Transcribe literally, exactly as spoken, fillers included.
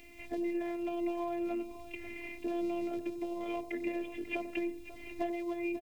and he landed on the island. Landed on the board up against something. Anyway.